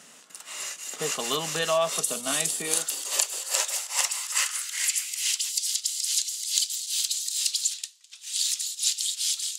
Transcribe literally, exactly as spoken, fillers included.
Take a little bit off with the knife here.